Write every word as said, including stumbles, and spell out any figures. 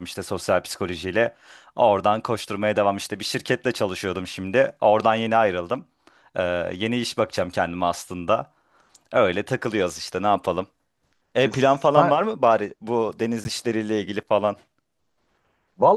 işte sosyal psikolojiyle. Oradan koşturmaya devam, işte bir şirketle çalışıyordum şimdi. Oradan yeni ayrıldım. Ee, Yeni iş bakacağım kendime aslında. Öyle takılıyoruz işte, ne yapalım. E plan falan var mı bari bu deniz işleriyle ilgili falan?